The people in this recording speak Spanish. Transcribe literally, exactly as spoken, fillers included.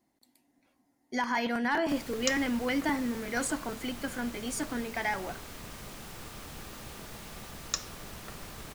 Las aeronaves estuvieron envueltas en numerosos conflictos fronterizos con Nicaragua.